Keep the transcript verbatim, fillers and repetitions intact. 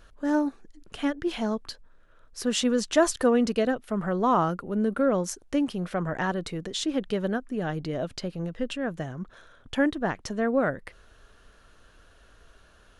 Well, it can't be helped. So she was just going to get up from her log when the girls, thinking from her attitude that she had given up the idea of taking a picture of them, turned back to their work.